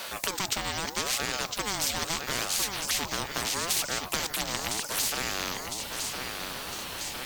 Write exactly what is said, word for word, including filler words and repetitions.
După celelalte fere, până în ziua de azi, se dau pe jos,